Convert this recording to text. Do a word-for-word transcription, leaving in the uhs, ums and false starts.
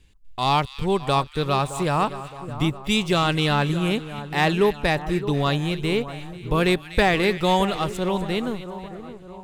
Ortho doctor आसेआ दित्ती जाने आह्‌लियें एलोपैथी दोआइयें दे बड़े भैड़े गौण असर होंदे न।